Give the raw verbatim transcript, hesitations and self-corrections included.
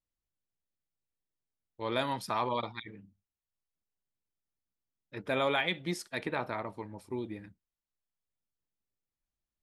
والله ما مصعبة ولا حاجة. انت لو لعيب بيس اكيد هتعرفه المفروض يعني.